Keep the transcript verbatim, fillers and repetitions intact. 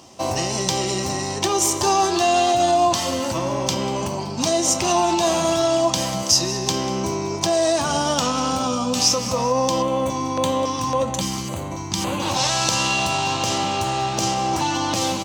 Let us go now, oh, let's go now to the house of God.